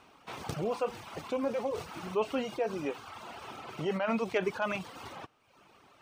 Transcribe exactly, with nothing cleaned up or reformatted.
वो सब एक्चुअल में देखो दोस्तों, ये क्या चीज़ है, ये मैंने तो क्या दिखा नहीं,